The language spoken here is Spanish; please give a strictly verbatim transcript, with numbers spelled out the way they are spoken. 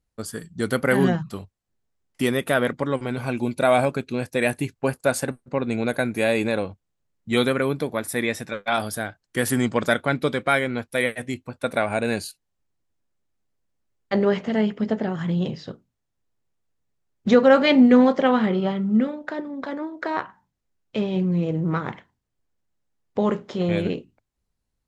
Entonces, yo te Ajá. pregunto, tiene que haber por lo menos algún trabajo que tú no estarías dispuesta a hacer por ninguna cantidad de dinero. Yo te pregunto cuál sería ese trabajo, o sea, que sin importar cuánto te paguen, no estarías dispuesta a trabajar en eso. No estará dispuesta a trabajar en eso. Yo creo que no trabajaría nunca, nunca, nunca en el mar, Bueno, porque